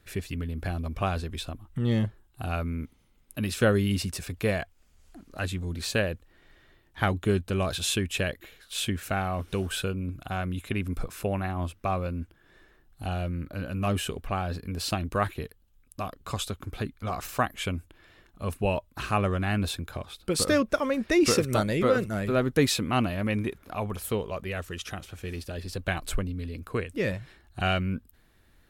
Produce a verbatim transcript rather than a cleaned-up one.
fifty million pounds on players every summer. Yeah. Um, and it's very easy to forget, as you've already said, how good the likes of Souček, Coufal, Dawson, um, you could even put Fornals, Bowen, um, and, and those sort of players in the same bracket. That cost a complete, like a fraction of what Haller and Anderson cost. But, but still, I mean, decent but, money, but, weren't they? But they were decent money. I mean, I would have thought like the average transfer fee these days is about twenty million quid. Yeah. Um,